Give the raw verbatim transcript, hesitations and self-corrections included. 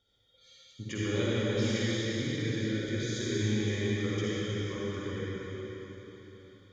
Dubai Industrial City is the largest civil engineering project in North America.